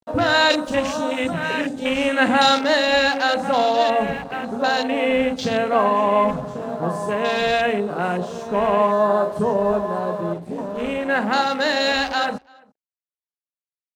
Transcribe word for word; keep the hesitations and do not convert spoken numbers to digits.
مرکشید این همه عذاب، ولی چرا حسین اشکاتو ندید؟ این همه